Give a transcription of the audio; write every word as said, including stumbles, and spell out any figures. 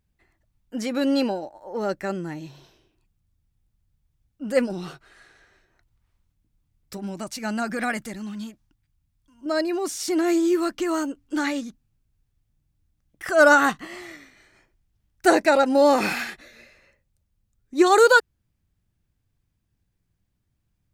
自分にもわかんない。でも友達が殴られてるのに何もしないわけはないから、だからもうやるだけ